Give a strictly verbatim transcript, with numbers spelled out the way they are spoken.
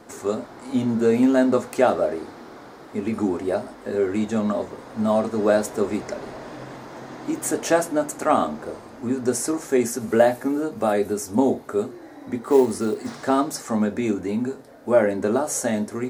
in the inland of Chiavari, in Liguria, a region of northwest of Italy. It's a chestnut trunk with the surface blackened by the smoke because it comes from a building where in the last century